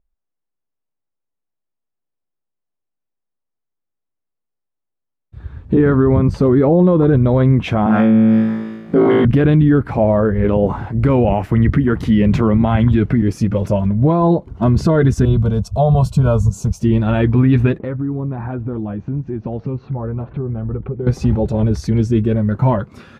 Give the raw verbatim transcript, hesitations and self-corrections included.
Hey everyone, so we all know that annoying chime that when you get into your car, it'll go off when you put your key in to remind you to put your seatbelt on. Well, I'm sorry to say, but it's almost two thousand sixteen, and I believe that everyone that has their license is also smart enough to remember to put their seatbelt on as soon as they get in their car.